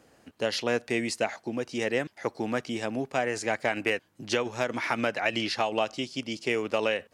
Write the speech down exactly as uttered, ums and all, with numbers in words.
دەشڵێت پێویستە حکوومەتی هەرێم حکوومەتی هەموو پارێزگاکان بێت. جەوهەر محەممەد عەلیش هاوڵاتیەکی دیکەی و دەڵێ